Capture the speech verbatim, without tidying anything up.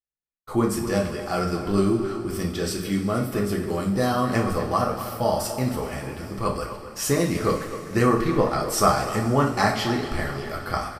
Coincidentally, out of the blue, within just a few months, things are going down, and with a lot of false info handed to the public. Sandy Hook, there were people outside, and one actually apparently a cop.